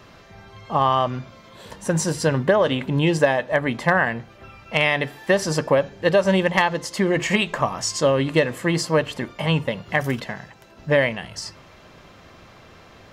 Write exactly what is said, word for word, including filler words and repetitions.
Um, since it's an ability, you can use that every turn. And if this is equipped, it doesn't even have its two retreat costs, so you get a free switch through anything every turn. Very nice.